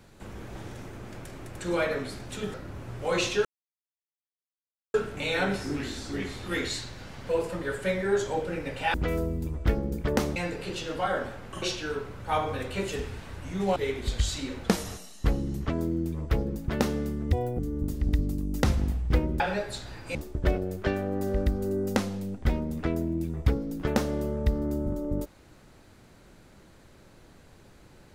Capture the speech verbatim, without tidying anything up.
Two items, two, moisture and grease. grease. grease. Both from your fingers, opening the cap, and the kitchen environment. Moisture problem in the kitchen, you want babies are sealed. Cabinets.